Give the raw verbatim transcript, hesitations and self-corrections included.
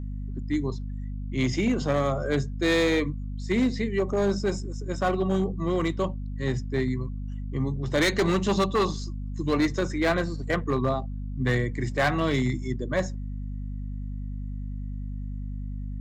objetivos. Y sí, o sea, este, sí, sí, yo creo que es, es, es algo muy, muy bonito, este, y, y me gustaría que muchos otros futbolistas sigan esos ejemplos, ¿verdad? De Cristiano y, y de Messi.